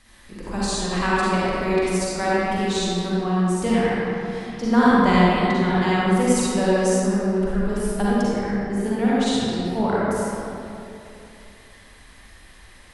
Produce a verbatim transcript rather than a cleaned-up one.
The question of how to get the greatest gratification from one's dinner did not then and do not now exist for those for whom the purpose of a dinner is the nourishment it affords.